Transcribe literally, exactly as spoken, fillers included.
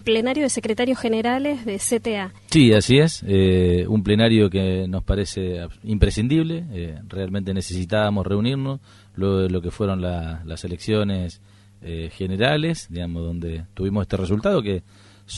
Plenario de Secretarios Generales de C T A. Sí, así es, eh, un plenario que nos parece imprescindible, eh, realmente necesitábamos reunirnos luego de lo que fueron la, las elecciones eh, generales, digamos, donde tuvimos este resultado que